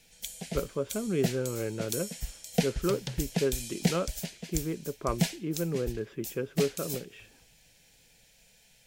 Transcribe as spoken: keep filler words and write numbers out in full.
But for some reason or another, the float switches did not activate the pumps even when the switches were submerged.